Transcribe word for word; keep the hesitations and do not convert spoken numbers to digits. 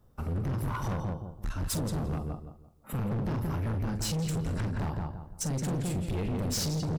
法轮大法后，他做到了。法轮大法让他清楚地看到，在赚取别人的心